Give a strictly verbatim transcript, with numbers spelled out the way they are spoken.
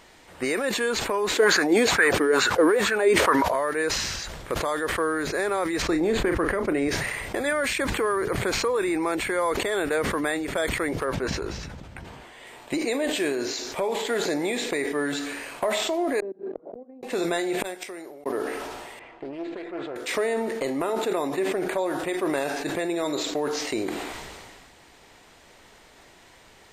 The images, posters, and newspapers originate from artists, photographers, and obviously newspaper companies, and they are shipped to our facility in Montreal, Canada for manufacturing purposes. The images, posters, and newspapers are sorted according to the manufacturing order. The newspapers are trimmed and mounted on different colored paper mats depending on the sports team.